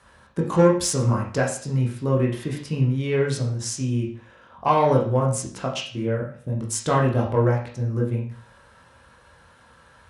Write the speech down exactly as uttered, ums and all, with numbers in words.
The corpse of my destiny floated fifteen years on the sea. All at once it touched the earth, and it started up erect and living.